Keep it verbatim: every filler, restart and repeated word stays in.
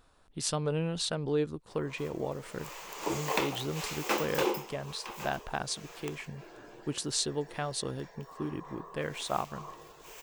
He summoned an assembly of the clergy at Waterford, and engaged them to declare against that pacification which the civil council had concluded with their sovereign.